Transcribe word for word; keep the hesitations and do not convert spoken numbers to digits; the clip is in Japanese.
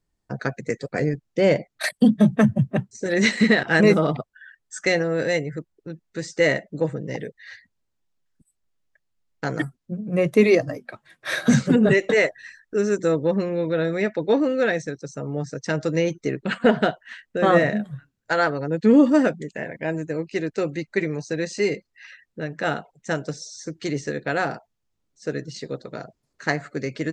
かけてとか言って、それで、あね、の、机の上にフップしてごふん寝るかな。寝てるやないか。寝て、そうするとごふんごぐらい、もうやっぱごふんぐらいするとさ、もうさ、ちゃんと寝入ってるから、それで、うん。アラームが鳴って、うわーみたいな感じで起きるとびっくりもするし、なんか、ちゃんとスッキリするから、それで仕事が回復できるっ